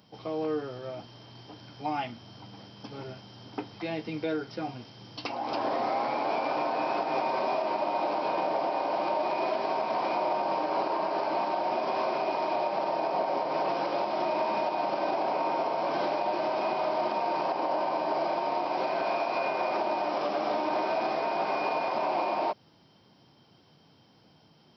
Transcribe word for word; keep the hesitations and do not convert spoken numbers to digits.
color or uh, lime. But uh, if you got anything better, tell me.